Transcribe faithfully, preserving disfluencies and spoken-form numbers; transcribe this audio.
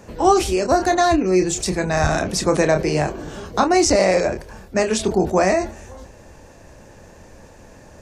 Όχι, εγώ έκανα άλλου είδους ψυχανα... ψυχοθεραπεία. Άμα είσαι μέλος του Κουκουέ,